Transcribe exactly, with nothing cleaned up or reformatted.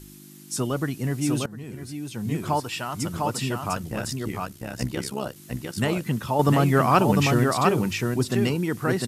Celebrity interviews, Celebrity or news. interviews or news. You call the shots. You on call what's the in shots your podcast. What's in your podcast? And guess what? And guess now what? you can call them now on your auto insurance, your auto insurance with the Name Your Price